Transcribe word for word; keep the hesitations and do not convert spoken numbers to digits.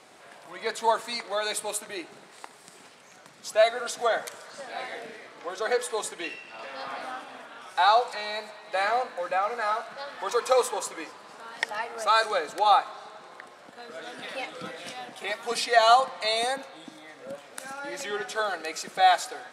When we get to our feet, where are they supposed to be? Staggered or square? Staggered. Where's our hips supposed to be? Out and down, or down and out. Where's our toes supposed to be? Sideways. Sideways. Why? Can't push you out. Can't push you out, and easier to turn, makes you faster.